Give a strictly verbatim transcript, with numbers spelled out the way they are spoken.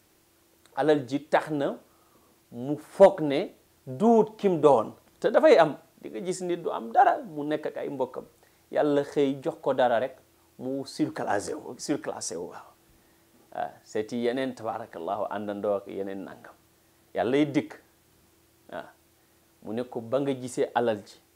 alal ji tax na mu foog ne duut kim doon te dafay am di nga gis nit du am dara mu nekk ak ay mbokkam yàlla xëy jox ko dara rek mu surclassé wu surclassé wu waaw ah seeti yeneen tabarakallahu àndandoo ak yeneen nangam yàlla y dikk ah mu ne ko ba nga gisee alal ji